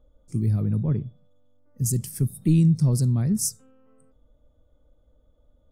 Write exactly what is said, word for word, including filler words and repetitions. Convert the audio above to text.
do we have in our body? Is it fifteen thousand miles?